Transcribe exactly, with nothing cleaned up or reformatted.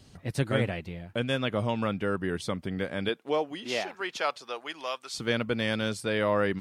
It's a great and, idea. And then like a home run derby or something to end it. Well, we yeah. should reach out to the. We love the Savannah Bananas. They are a